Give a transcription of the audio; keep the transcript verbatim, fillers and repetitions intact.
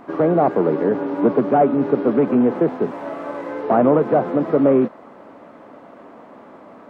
Crane operator with the guidance of the rigging assistant. Final adjustments are made.